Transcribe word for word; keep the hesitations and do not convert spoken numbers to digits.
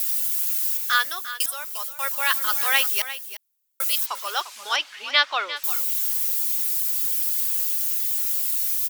আনক নিজৰ পথৰ পৰা আঁতৰাই দিয়া সকলক মই ঘৃণা কৰোঁ।